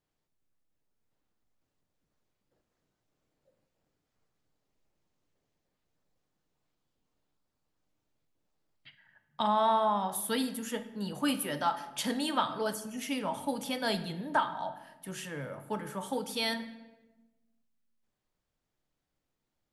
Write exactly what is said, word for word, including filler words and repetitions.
哦，所以就是你会觉得沉迷网络其实是一种后天的引导，就是或者说后天。